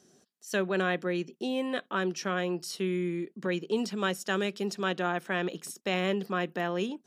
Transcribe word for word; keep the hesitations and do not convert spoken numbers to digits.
So when I breathe in, I'm trying to breathe into my stomach, into my diaphragm, expand my belly.